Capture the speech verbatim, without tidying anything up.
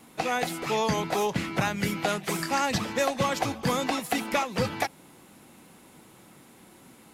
Faz pouco, pra mim tanto faz. Eu gosto quando fica louca.